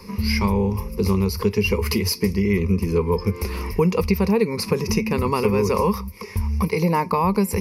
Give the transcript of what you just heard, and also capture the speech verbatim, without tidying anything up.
schaue besonders kritisch auf die S P D in dieser Woche. Und auf die Verteidigungspolitiker normalerweise auch. Und Elena Gorges,